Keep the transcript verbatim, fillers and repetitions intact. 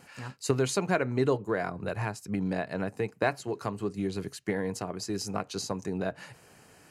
Yeah. So there's some kind of middle ground that has to be met. And I think that's what comes with years of experience, obviously. This is not just something that